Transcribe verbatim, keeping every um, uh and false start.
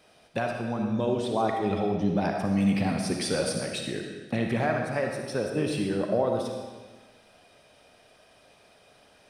That's the one most likely to hold you back from any kind of success next year. And if you haven't had success this year, or this